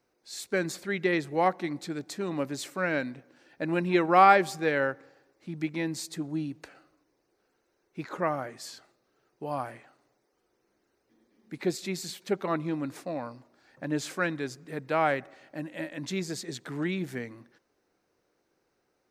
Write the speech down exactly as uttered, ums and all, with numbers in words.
spends three days walking to the tomb of his friend. And when he arrives there, he begins to weep. He cries. Why? Because Jesus took on human form, and his friend has, had died, and, and Jesus is grieving